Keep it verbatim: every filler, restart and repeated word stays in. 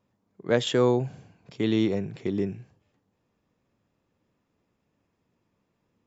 Rachelle Kelley and Caitlynn